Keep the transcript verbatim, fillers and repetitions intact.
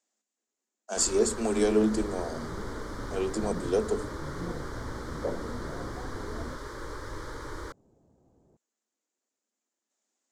Así es, murió el último, el último piloto.